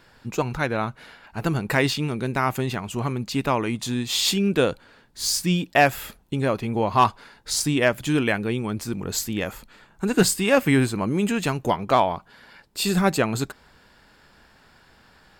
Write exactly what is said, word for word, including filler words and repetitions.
状态的啦，啊，他们很开心的跟大家分享说，他们接到了一支新的 C F， 应该有听过哈 ，C F 就是两个英文字母的 C F。那这个 C F 又是什么？明明就是讲广告啊，其实他讲的是